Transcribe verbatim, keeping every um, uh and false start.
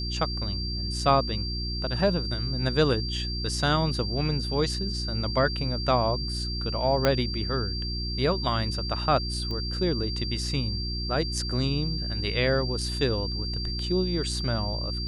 chuckling and sobbing. But ahead of them, in the village, the sounds of women's voices and the barking of dogs could already be heard. The outlines of the huts were clearly to be seen. Lights gleamed, and the air was filled with the peculiar smell of